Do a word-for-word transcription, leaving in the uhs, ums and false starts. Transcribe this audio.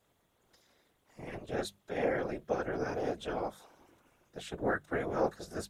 And just barely butter that edge off. This should work pretty well because this